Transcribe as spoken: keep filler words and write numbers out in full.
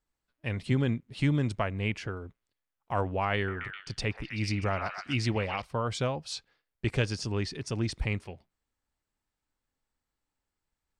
And human humans by nature are wired to take the easy route, out, easy way out for ourselves because it's the least it's the least painful.